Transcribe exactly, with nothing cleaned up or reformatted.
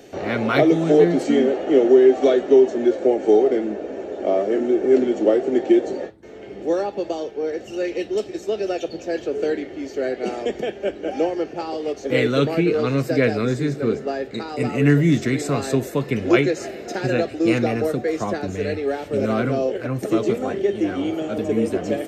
And Michael I look forward to seeing, you know, where his life goes from this point forward, and uh, him, him and his wife and the kids. We're up about. We're, it's like it look. It's looking like a potential thirty piece right now. Norman Powell looks. Hey, low key. I don't know if you guys noticed this, but in, in interviews, Drake sounds so fucking white. He's like, yeah, man, it's so proper, man. You know, I don't, I don't fuck with like, you know, other dudes that